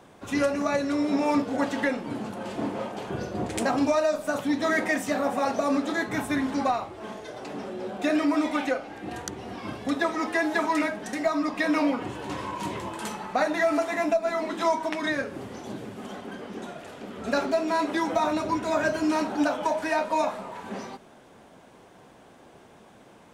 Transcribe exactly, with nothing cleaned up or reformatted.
ci yoon waaye nu mu woon ku ko ci gën ndax mbooloo sax suy jógee kër Cheikh Rafal ba mu jógee kër Serigne Touba kenn mënu ko ca bu jëflu kenn jëful nag di nga am lu kenn amul bàyyi ndigal ma dëggan dafa yow mu jóg ko mu réer ndax dañ naan diw baax na buñ ko waxee dañ naan ndax bokk yaa ko wax